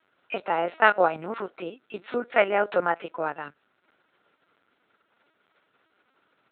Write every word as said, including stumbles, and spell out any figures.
eta ez dago hain urruti, itzultzaile automatikoa da.